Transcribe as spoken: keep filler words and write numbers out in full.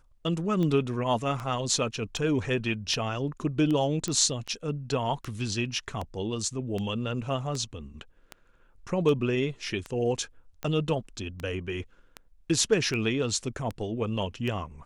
and wondered rather how such a tow-headed child could belong to such a dark-visaged couple as the woman and her husband. Probably, she thought, an adopted baby, especially as the couple were not young.